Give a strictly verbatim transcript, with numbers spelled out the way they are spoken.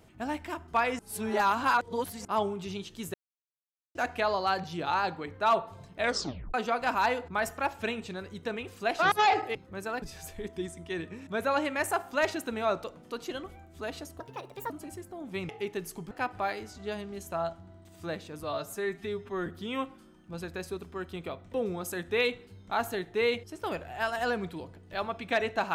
Ela é capaz de sujar doces aonde a gente quiser. Daquela lá de água e tal, ela joga raio mais pra frente, né? E também flechas. Ai! Mas ela... acertei sem querer. Mas ela arremessa flechas também, ó. Eu tô, tô tirando flechas. Não sei se vocês estão vendo. Eita, desculpa. Capaz de arremessar flechas, ó. Acertei o porquinho. Vou acertar esse outro porquinho aqui, ó. Pum, acertei. Acertei. Vocês estão vendo? Ela, ela é muito louca. É uma picareta raio.